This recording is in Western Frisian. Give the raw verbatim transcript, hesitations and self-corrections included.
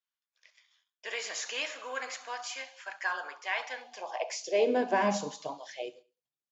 Der is in skeafergoedingspotje foar kalamiteiten troch ekstreme waarsomstannichheden.